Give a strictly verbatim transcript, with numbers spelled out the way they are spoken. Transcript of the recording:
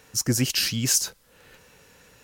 ins Gesicht schießt.